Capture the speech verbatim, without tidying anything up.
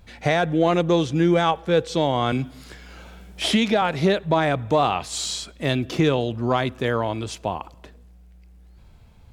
had one of those new outfits on. She got hit by a bus and killed right there on the spot.